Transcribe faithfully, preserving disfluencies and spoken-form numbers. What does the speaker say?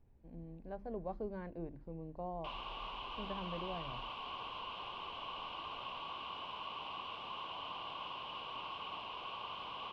อืมแล้วสรุปว่าคืองานอื่นคือมึงก็มึงจะทำไปด้วยเหรอ